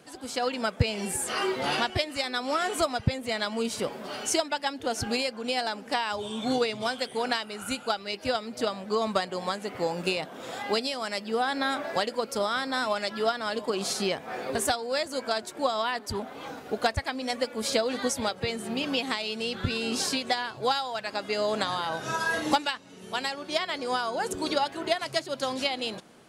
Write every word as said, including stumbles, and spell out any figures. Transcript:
Kushauri mapenzi. Mapenzi yana mwanzo, mapenzi yana mwisho. Sio mpaka mtu asubirie gunia la mkaa ungue, mwanze kuona amezikwa, amewekewa mtu wa mgomba ndio mwanze kuongea. Wenyewe wanajuana, walikotoana, wanajuana walikoishia. Sasa uwezo ukawachukua watu, ukataka mimi nianze kushauri kuhusu mapenzi, mimi hainipi shida, wao watakavyoona wao. Kwamba wanarudiana ni wao. Huwezi kujua wakirudiana kesho utaongea nini.